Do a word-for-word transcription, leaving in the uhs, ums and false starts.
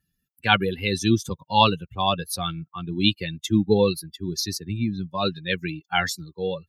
Gabriel Jesus took all of the plaudits on, on the weekend, two goals and two assists. I think he was involved in every Arsenal goal.